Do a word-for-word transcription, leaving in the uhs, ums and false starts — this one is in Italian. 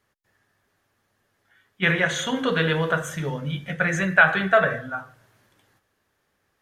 Il riassunto delle votazioni è presentato in tabella.